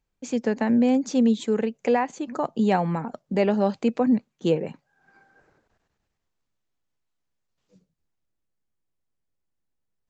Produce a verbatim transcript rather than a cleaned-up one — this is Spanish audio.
Necesito también chimichurri clásico y ahumado. De los dos tipos ne- quiere.